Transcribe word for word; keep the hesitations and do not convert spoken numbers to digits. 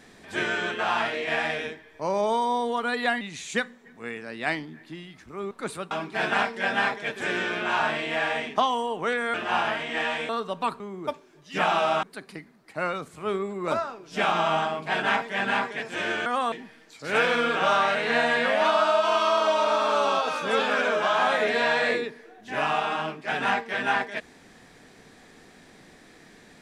Tonight. Oh, what a Yankee ship with a Yankee crew. Kanaka tonight. Oh, we're tonight. The buckaroo. Jump to kick her through. Oh, jump, Kanaka tonight. Tonight. Oh, tonight. Jump, Kanaka.